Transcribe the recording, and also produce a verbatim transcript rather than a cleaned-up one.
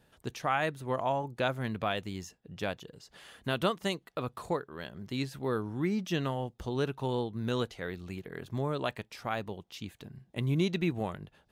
The tribes were all governed by these judges. Now, don't think of a courtroom. These were regional political military leaders, more like a tribal chieftain. And you need to be warned,